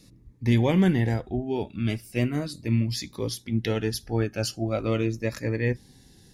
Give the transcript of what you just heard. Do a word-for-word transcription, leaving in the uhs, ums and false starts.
De igual manera hubo mecenas de músicos, pintores, poetas, jugadores de ajedrez.